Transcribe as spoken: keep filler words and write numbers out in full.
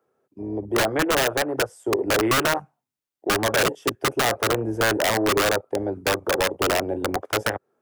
بيعملوا أغاني بس قليلة، وما بقتش بتطلع ترند زي الأول ولا بتعمل ضجة برضه، لأن اللي مكتسح